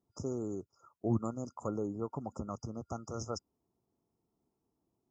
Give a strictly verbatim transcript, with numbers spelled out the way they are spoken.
que uno en el colegio como que no tiene tantas